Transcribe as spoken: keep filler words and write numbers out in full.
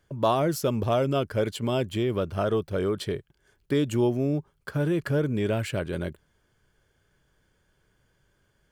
બાળસંભાળના ખર્ચમાં જે વધારો થયો છે, તે જોવું ખરેખર નિરાશાજનક છે.